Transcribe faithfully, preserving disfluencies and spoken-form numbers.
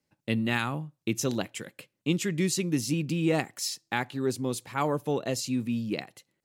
And now it's electric. Introducing the Z D X, Acura's most powerful S U V yet.